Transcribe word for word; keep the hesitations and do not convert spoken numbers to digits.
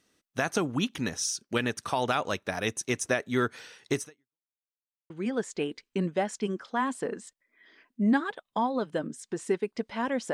That's a weakness when it's called out like that. It's it's that you're it's that real estate investing classes, not all of them specific to Patterson.